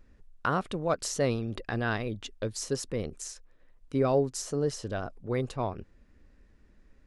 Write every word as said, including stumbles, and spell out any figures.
After what seemed an age of suspense, the old solicitor went on.